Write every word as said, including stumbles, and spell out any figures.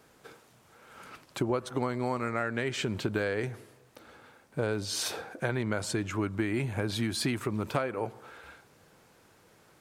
to what's going on in our nation today, as any message would be, as you see from the title.